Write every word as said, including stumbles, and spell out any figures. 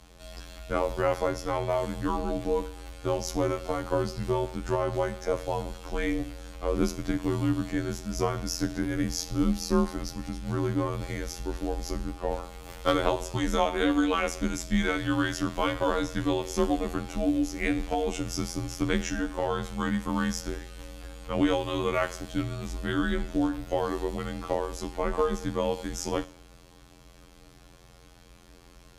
Now graphite's not allowed in your rulebook. Elsewhere, that fine cars developed a dry white Teflon with cling. Uh, this particular lubricant is designed to stick to any smooth surface, which is really going to enhance the performance of your car. And to help squeeze out every last bit of speed out of your racer, Fine Car has developed several different tools and polishing systems to make sure your car is ready for race day. Now we all know that axle tuning is a very important part of a winning car, so Fine Car has developed a select